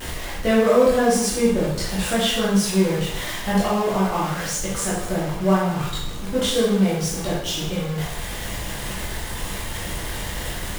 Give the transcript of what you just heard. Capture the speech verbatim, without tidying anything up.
There were old houses rebuilt and fresh ones reared, and all are ours, except the Why Not, which still remains the duchy in.